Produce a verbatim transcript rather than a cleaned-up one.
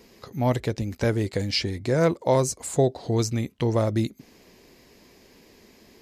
marketing tevékenységgel, az fog hozni további